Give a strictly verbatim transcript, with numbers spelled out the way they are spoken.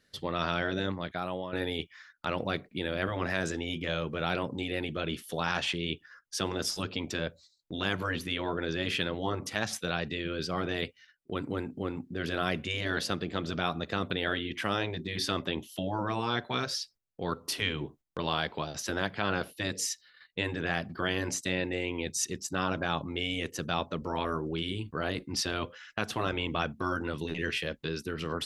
when I hire them. Like, I don't want any, I don't like, you know, everyone has an ego, but I don't need anybody flashy, someone that's looking to leverage the organization. And one test that I do is, are they, when, when, when there's an idea or something comes about in the company, are you trying to do something for ReliaQuest or to ReliaQuest? And that kind of fits into that grandstanding. It's, it's not about me, it's about the broader we, right? And so that's what I mean by burden of leadership, is there's a